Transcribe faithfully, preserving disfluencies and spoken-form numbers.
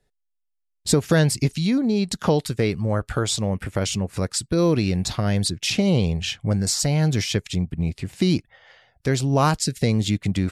So friends, if you need to cultivate more personal and professional flexibility in times of change, when the sands are shifting beneath your feet, there's lots of things you can do